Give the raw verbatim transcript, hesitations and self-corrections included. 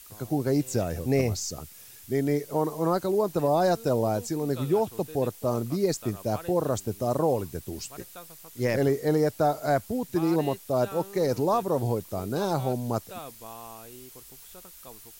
kuinka itse aiheuttamassaan. Niin, niin on, on aika luontevaa ajatella, että silloin niin johtoportaan viestintää porrastetaan roolitetusti. Yep. Eli, eli että Putin ilmoittaa, että okei, että Lavrov hoitaa nämä hommat,